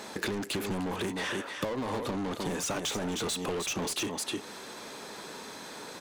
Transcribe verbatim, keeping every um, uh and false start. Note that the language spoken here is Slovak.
klientky v ňom mohli plnohodnotne začleniť do spoločnosti.